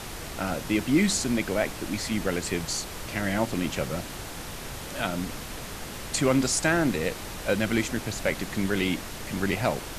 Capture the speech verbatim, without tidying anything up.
Uh, the abuse and neglect that we see relatives carry out on each other, um, to understand it, an evolutionary perspective can really can really help.